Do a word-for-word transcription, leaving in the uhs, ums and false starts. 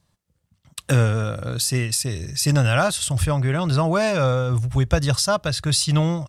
euh, ces, ces, ces nanas-là se sont fait engueuler en disant « Ouais, euh, vous pouvez pas dire ça parce que sinon